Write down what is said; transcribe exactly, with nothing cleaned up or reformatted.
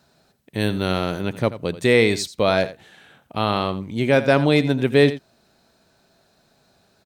in uh, in a couple of days. But um, you got them leading the division.